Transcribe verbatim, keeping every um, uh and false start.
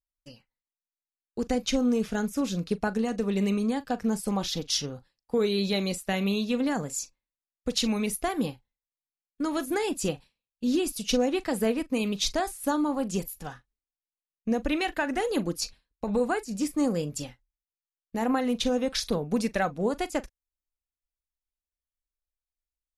Утонченные француженки поглядывали на меня, как на сумасшедшую, коей я местами и являлась. Почему местами? Ну вот знаете, есть у человека заветная мечта с самого детства. Например, когда-нибудь побывать в Диснейленде. Нормальный человек что, будет работать, от...